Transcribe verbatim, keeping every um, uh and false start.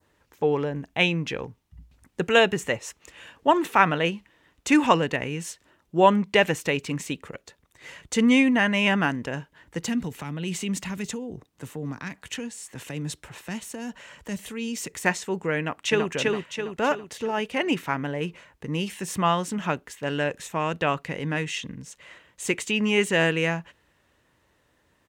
fallen angel. The blurb is this: one family, two holidays, one devastating secret. To new nanny Amanda, the Temple family seems to have it all. The former actress, the famous professor, their three successful grown-up children. Chill, chill, but chill, like any family, beneath the smiles and hugs there lurks far darker emotions. Sixteen years earlier,